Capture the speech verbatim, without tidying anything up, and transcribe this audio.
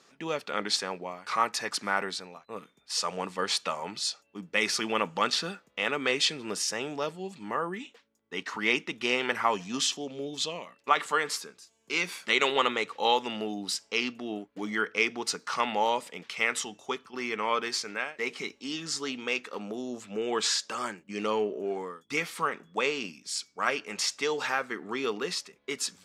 You do have to understand why context matters in life. Look, someone versus Thumbs. We basically want a bunch of animations on the same level of Murray. They create the game and how useful moves are. Like for instance, if they don't want to make all the moves able where you're able to come off and cancel quickly and all this and that, they could easily make a move more stun, you know, or different ways, right? And still have it realistic. It's